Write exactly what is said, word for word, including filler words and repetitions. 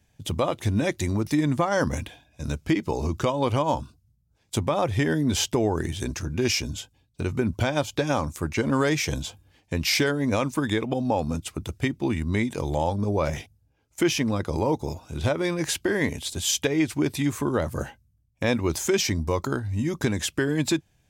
It's about connecting with the environment and the people who call it home. It's about hearing the stories and traditions that have been passed down for generations and sharing unforgettable moments with the people you meet along the way. Fishing like a local is having an experience that stays with you forever. And with Fishing Booker, you can experience it